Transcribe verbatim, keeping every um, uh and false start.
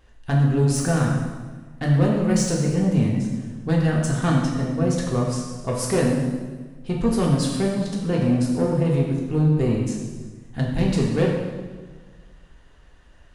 and the blue sky, and when the rest of the Indians went out to hunt in waistcloths of skin, he put on his fringed leggings all heavy with blue beads, and painted red